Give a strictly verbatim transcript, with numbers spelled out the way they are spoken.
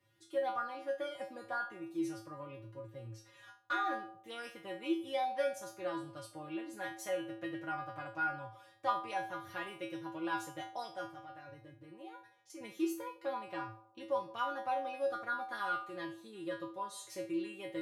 και να επανέλθετε μετά τη δική σας προβολή του Poor Things. Αν το έχετε δει ή αν δεν σας πειράζουν τα spoilers, να ξέρετε πέντε πράγματα παραπάνω τα οποία θα χαρείτε και θα απολαύσετε όταν θα πάτε να δείτε την ταινία, συνεχίστε κανονικά. Λοιπόν, πάμε να πάρουμε λίγο τα πράγματα από την αρχή για το πώς ξετυλίγεται